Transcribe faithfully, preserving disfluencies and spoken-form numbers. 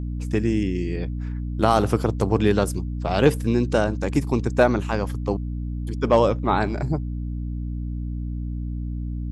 قلت لي لا على فكره الطابور ليه لازمه، فعرفت ان انت انت اكيد كنت بتعمل حاجه في الطابور، مش بتبقى واقف معانا.